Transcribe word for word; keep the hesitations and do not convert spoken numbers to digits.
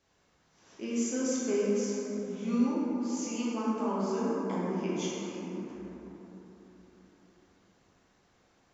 Asus makes U C one thousand and the H P.